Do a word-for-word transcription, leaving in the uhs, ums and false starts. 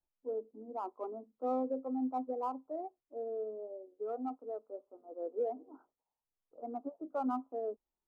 Pues mira, con esto que comentas del arte, eh, yo no creo que se me dé bien. Eh, no sé si conoces